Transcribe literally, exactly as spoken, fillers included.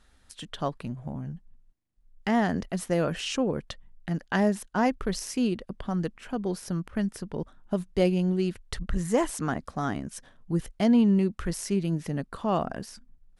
Mister Tulkinghorn, and as they are short, and as I proceed upon the troublesome principle of begging leave to possess my clients with any new proceedings in a cause,